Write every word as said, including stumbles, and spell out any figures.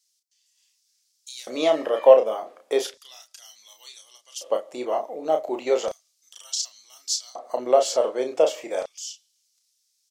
I a mi em recorda, és clar que amb la boira de la perspectiva, una curiosa ressemblança amb les serventes fidels.